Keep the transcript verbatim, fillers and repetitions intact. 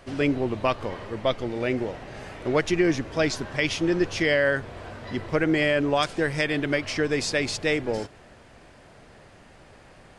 lingual to buccal, or buccal to lingual. And what you do is you place the patient in the chair, you put them in, lock their head in to make sure they stay stable.